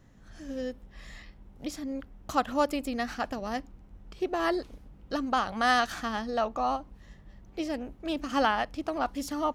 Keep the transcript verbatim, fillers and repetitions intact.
คือดิฉันขอโทษจริงๆนะคะแต่ว่าที่บ้านลำบากมากค่ะแล้วก็ดิฉันมีภาระที่ต้องรับผิดชอบ